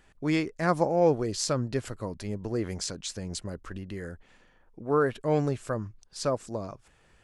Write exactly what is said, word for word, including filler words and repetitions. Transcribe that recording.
We have always some difficulty in believing such things, my pretty dear, were it only from self-love.